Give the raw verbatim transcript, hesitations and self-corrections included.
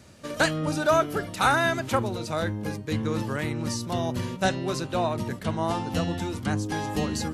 That was a dog for time of trouble. His heart was big though his brain was small. That was a dog to come on the double to his master's voice.